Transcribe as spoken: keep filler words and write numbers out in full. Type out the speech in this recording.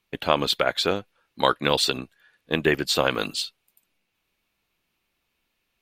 Thomas Baxa, Mark Nelson, and David Simons.